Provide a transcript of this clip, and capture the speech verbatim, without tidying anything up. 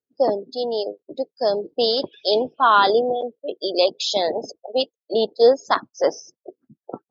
Continue to compete in parliamentary elections with little success.